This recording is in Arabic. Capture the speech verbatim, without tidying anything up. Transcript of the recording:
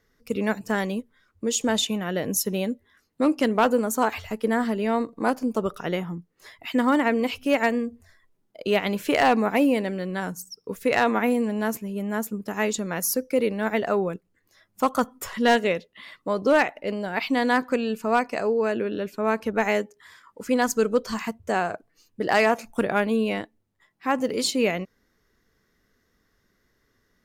سكري نوع تاني مش ماشيين على إنسولين، ممكن بعض النصائح اللي حكيناها اليوم ما تنطبق عليهم. إحنا هون عم نحكي عن يعني فئة معينة من الناس، وفئة معينة من الناس اللي هي الناس المتعايشة مع السكري النوع الأول فقط لا غير. موضوع إنه إحنا ناكل الفواكه أول ولا الفواكه بعد، وفي ناس بربطها حتى بالآيات القرآنية، هذا الإشي يعني